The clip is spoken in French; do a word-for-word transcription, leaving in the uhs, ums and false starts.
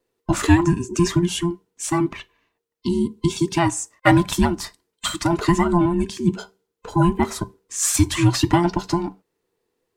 Offrir des, des solutions simples et efficaces à mes clientes, tout en préservant mon équilibre pro et perso. C'est toujours super important.